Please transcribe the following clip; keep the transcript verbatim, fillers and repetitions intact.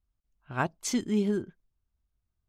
rettidighed,